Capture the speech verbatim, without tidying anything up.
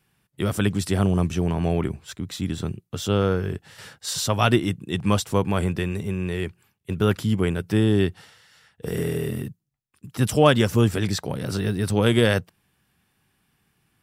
I hvert fald ikke, hvis de har nogle ambitioner om at overleve, skal vi ikke sige det sådan. Og så, øh, så var det et, et must for dem at hente en, en, øh, en bedre keeper ind, og det, øh, det tror jeg, de har fået i Falkeskår. Altså, jeg, jeg tror ikke, at